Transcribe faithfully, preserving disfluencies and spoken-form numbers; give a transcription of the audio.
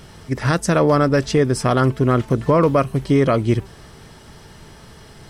هڅه روانه ده چې د سالنګ تونل په دواړو برخو کې راګیر